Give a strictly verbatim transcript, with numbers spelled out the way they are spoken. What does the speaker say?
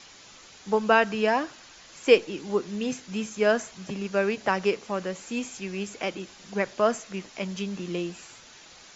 Bombardier said it would miss this year's delivery target for the C Series as it grapples with engine delays